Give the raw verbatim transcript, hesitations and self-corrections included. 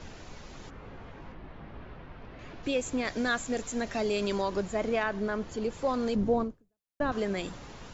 Песня «Насмерть на колени могут» зарядном телефонный бонг заправленный.